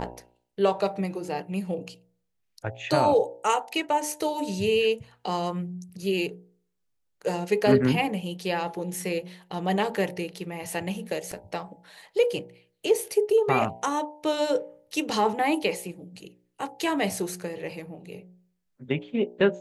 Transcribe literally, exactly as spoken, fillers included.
रात लॉकअप में गुजारनी होगी। अच्छा। तो आपके पास तो ये अम, ये अ, विकल्प हम्म। है नहीं कि आप उनसे अ, मना कर दे कि मैं ऐसा नहीं कर सकता हूँ। लेकिन इस स्थिति में हाँ, आप अ, की भावनाएं कैसी होंगी? आप क्या महसूस कर रहे होंगे? देखिए,